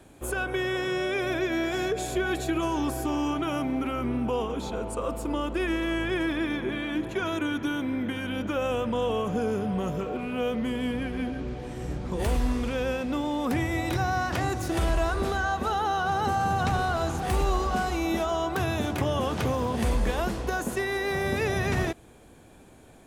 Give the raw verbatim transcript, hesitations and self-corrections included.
Şükür olsun ömrüm başa çatmadı, gördüm bir de mahı Muharremi. Ömrü Nuh ile etmerem navaz, bu eyyam-ı pak o muqaddesi.